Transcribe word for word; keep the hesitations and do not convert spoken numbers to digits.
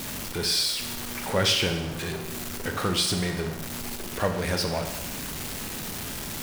this question, it occurs to me that it probably has a lot